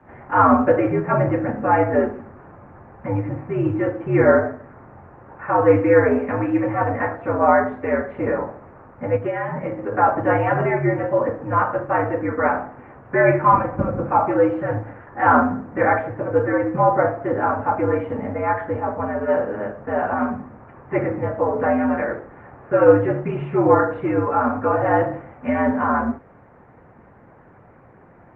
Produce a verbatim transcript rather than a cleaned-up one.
Um, but they do come in different sizes, and you can see just here how they vary, and we even have an extra large there too. And again, it's about the diameter of your nipple, it's not the size of your breast. It's very common, some of the population, um, they're actually some of the very small-breasted um, population, and they actually have one of the, the, the um, thickest nipple diameters. So just be sure to um, go ahead and um,